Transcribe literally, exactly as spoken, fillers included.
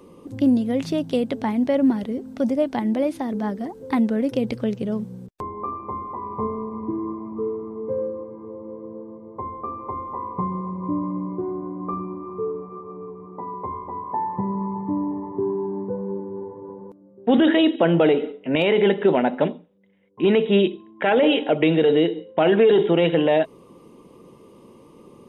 இந்நிகழ்ச்சியை கேட்டு பயன்பெறுமாறு புதுகை பண்பலை சார்பாக அன்போடு கேட்டுக்கொள்கிறோம். புதுகை பண்பலை நேயர்களுக்கு வணக்கம். இன்னைக்கு கலை அப்படிங்கிறது பல்வேறு துறைகள்ல